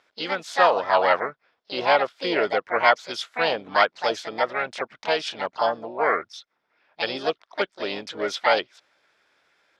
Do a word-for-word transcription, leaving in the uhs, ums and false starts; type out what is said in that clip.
Even so, however, he had a fear that perhaps his friend might place another interpretation upon the words, and he looked quickly into his face.